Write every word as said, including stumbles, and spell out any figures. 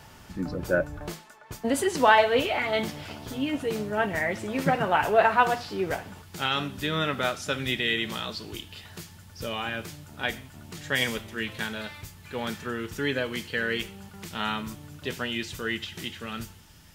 things like that. This is Wiley, and he is a runner, so you run a lot. How much do you run? I'm doing about seventy to eighty miles a week. So I have I train with three, kind of going through three that we carry, um, different use for each each run.